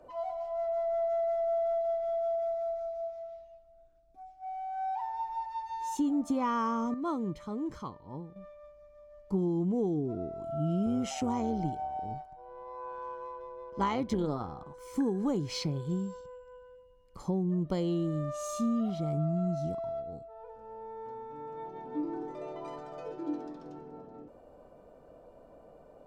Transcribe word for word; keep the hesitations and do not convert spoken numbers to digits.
新家梦城口，古木余衰柳。来者复为谁？空悲昔人有。